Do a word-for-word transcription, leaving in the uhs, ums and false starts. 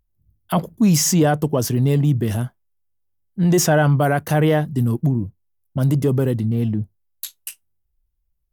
Akwụkwọ isii a tụkwasịrị n'elu ibe ha, ndị sara mbara karịa dị n'okpuru, ma ndị dị obere dị n'elu.